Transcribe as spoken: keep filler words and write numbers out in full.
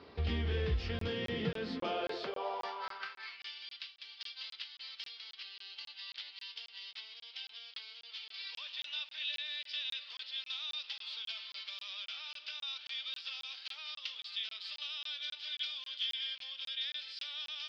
и вечные спасем. Хоть на прилете, хоть на гуслях, в городах и в захолустьях славят люди мудреца.